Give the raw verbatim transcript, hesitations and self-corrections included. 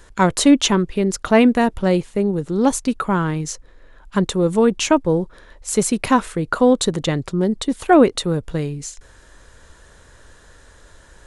Our two champions claimed their plaything with lusty cries, and to avoid trouble, Sissy Caffrey called to the gentleman to throw it to her, please.